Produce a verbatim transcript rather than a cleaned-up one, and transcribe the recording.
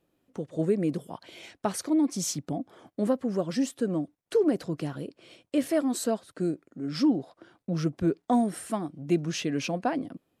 pour prouver mes droits. Parce qu'en anticipant, on va pouvoir justement tout mettre au carré et faire en sorte que le jour où je peux enfin déboucher le champagne,